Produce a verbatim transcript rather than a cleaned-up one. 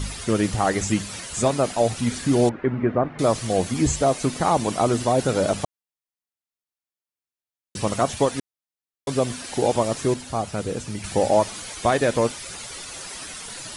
nur den Tagessieg, sondern auch die Führung im Gesamtklassement. Wie es dazu kam und alles weitere erfahren von Radsport, unserem Kooperationspartner, der ist nämlich vor Ort bei der Deutschen